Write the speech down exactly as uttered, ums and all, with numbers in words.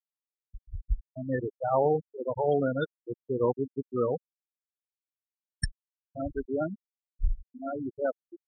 I made a dowel with a hole in it that fit over the drill. Found it in. Now you have